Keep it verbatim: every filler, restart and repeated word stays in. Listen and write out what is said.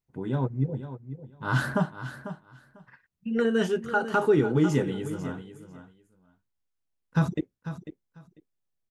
不要用啊，那那是它它会有危险的意思吗？它会